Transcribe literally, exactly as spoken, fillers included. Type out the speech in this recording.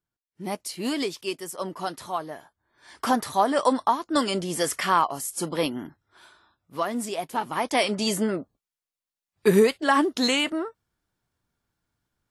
Natürlich geht es um Kontrolle. Kontrolle, um Ordnung in dieses Chaos zu bringen. Wollen Sie etwa weiter in diesem Ödland leben?